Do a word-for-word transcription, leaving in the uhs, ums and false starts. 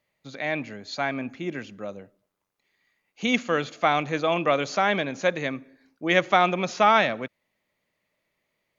This was Andrew, Simon Peter's brother. He first found his own brother Simon and said to him, "We have found the Messiah," which